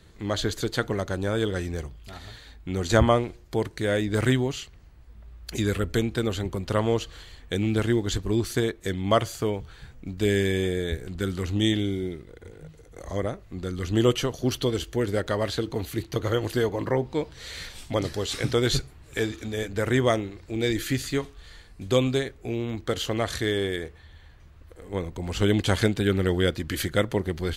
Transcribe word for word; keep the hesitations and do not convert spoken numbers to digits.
más estrecha con la cañada y el gallinero. Ajá. Nos llaman porque hay derribos y de repente nos encontramos en un derribo que se produce en marzo de, del dos mil, ahora, del dos mil ocho, justo después de acabarse el conflicto que habíamos tenido con Rouco. Bueno, pues entonces eh, derriban un edificio donde un personaje, bueno, como soy mucha gente, yo no le voy a tipificar porque puede